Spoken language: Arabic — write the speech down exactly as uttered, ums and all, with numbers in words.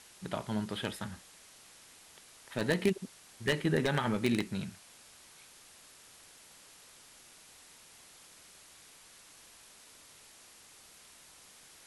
بتاع تمنتاشر سنة. فده كده ده كده جمع ما بين الاتنين.